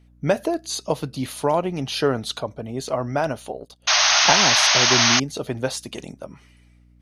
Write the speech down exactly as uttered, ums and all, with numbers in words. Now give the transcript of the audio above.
Methods of defrauding insurance companies are manifold, as are the means of investigating them.